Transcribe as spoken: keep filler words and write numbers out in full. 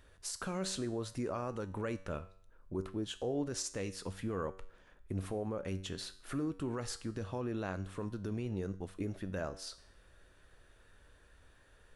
Scarcely was the ardor greater with which all the states of Europe in former ages flew to rescue the Holy Land from the dominion of infidels.